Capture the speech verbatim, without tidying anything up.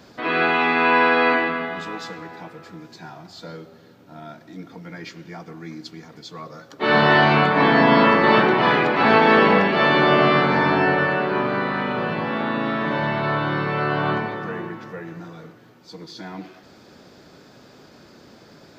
was also recovered from the tower. So uh, in combination with the other reeds, we have this rather very rich, very mellow sort of sound.